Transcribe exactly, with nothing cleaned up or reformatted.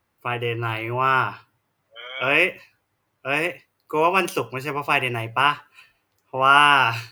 Friday Night ว่ะ เฮ้ย เฮ้ย กูว่าวันศุกร์ไม่ใช่เพราะ Friday Night เปล่า? เพราะว่า